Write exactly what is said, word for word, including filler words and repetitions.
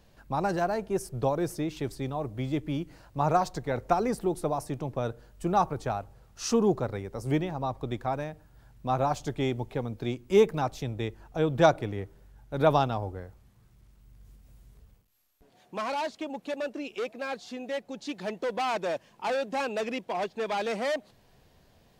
माना जा रहा है कि इस दौरे से शिवसेना और बीजेपी महाराष्ट्र के अड़तालीस लोकसभा सीटों पर चुनाव प्रचार शुरू कर रही है। तस्वीरें हम आपको दिखा रहे हैं। महाराष्ट्र के मुख्यमंत्री एकनाथ शिंदे अयोध्या के लिए रवाना हो गए। महाराष्ट्र के मुख्यमंत्री एकनाथ शिंदे कुछ ही घंटों बाद अयोध्या नगरी पहुंचने वाले हैं।